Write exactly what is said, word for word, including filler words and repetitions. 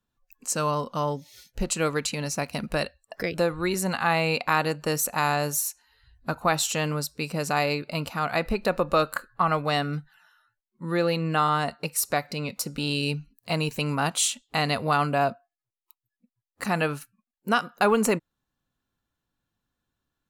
So I'll I'll pitch it over to you in a second. But Great. The reason I added this as a question was because I encountered I picked up a book on a whim, really not expecting it to be anything much, and it wound up kind of not I wouldn't say